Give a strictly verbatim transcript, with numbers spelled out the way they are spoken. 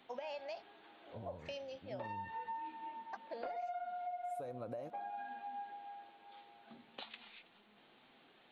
của Ben ấy, bộ Ồ, phim như kiểu ừm, các thứ ấy. xem là đét.